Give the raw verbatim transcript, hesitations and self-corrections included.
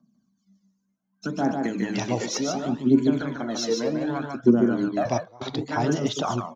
Darauf zu reagieren, braucht keine echte Antwort.